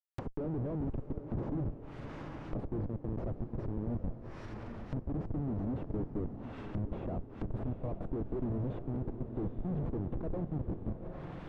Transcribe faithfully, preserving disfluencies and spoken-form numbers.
quando realmente as coisas vão começar a acontecer muito. E por isso que não existe coautor muito chato. Eu preciso falar para os coautores, existe muito coautor diferente, cada um tem um pouquinho.